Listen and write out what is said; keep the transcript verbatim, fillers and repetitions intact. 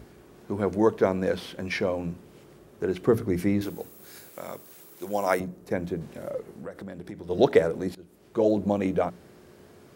who have worked on this and shown that it's perfectly feasible. Uh, the one I tend to uh, recommend to people to look at, at least, is gold money dot com.